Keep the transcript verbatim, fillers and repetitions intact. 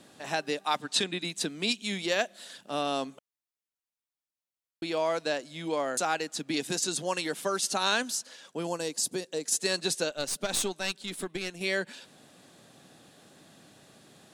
had the opportunity to meet you yet, um, we are that you are excited to be. If this is one of your first times, we want to exp- extend just a, a special thank you for being here.